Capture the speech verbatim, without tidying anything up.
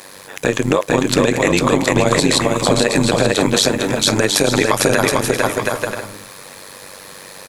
They did not want to make any compromises on their independence, and they certainly offered that.